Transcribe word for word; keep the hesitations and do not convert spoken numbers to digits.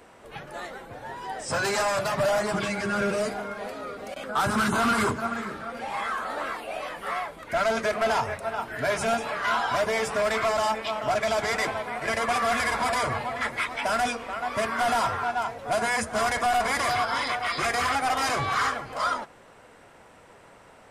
ശ്രദ്ധിക്കാവുന്ന പരാജയപ്പെട്ടിരിക്കുന്നവരുടെ ആദ്യ മത്സരം വിളിക്കും. തണൽ Thenmala versus മതേഷ് Thonippara Varkala B team. ഇരു ടീമുകൾ മുകളിലേക്ക് റിപ്പോർട്ട് ചെയ്യും. തണൽ തെന്മല മതേഷ് തോണിപ്പാറ ബി ടീം. ഇരു ടീമുകൾ കടന്നു വരും.